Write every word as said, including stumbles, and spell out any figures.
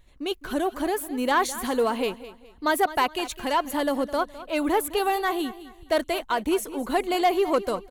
मी खरोखरच निराश झालो आहे. माझं पॅकेज खराब झालं होतं एवढंच केवळ नाही, तर ते आधीच उघडलेलंही होतं.